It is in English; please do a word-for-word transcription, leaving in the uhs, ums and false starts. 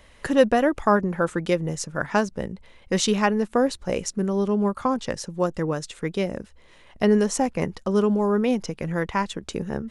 could have better pardoned her forgiveness of her husband if she had in the first place been a little more conscious of what there was to forgive, and in the second a little more romantic in her attachment to him.